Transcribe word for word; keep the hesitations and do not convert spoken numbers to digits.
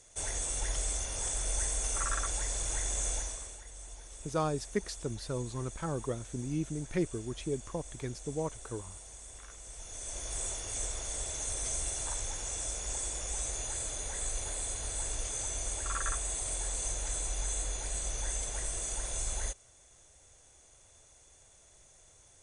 His eyes fixed themselves on a paragraph in the evening paper which he had propped against the water carafe.